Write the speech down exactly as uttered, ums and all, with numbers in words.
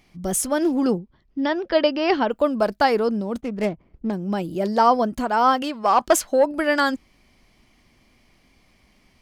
ಬಸವನ್ ಹುಳು ನನ್ ಕಡೆಗೇ ಹರ್ಕೊಂಡ್ ಬರ್ತಾ ಇರೋದ್ ನೋಡ್ತಿದ್ರೆ ನಂಗ್ ಮೈಯೆಲ್ಲ ಒಂಥರ ಆಗಿ ವಾಪಸ್ ಹೋಗ್ಬಿಡಣ ಅನ್ಸ್ತಿದೆ.